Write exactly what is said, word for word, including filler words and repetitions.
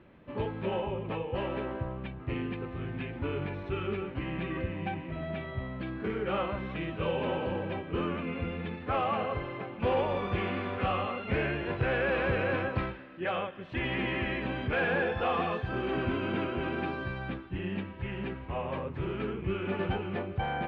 心を一つに結び、暮らしの文化盛り上げて躍進目指す生き弾む